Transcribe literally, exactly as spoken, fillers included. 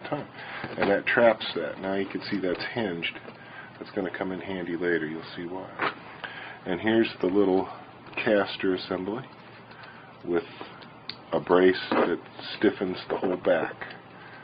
Huh. And that traps that. Now you can see that's hinged. That's going to come in handy later. You'll see why. And here's the little caster assembly with a brace that stiffens the whole back.